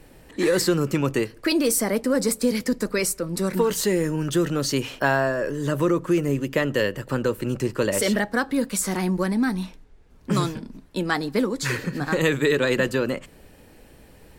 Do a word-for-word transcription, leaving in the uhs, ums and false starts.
Io sono Timothée. Quindi sarai tu a gestire tutto questo un giorno? Forse un giorno sì. Uh, lavoro qui nei weekend da quando ho finito il college. Sembra proprio che sarai in buone mani. Non in mani veloci, ma... È vero, hai ragione.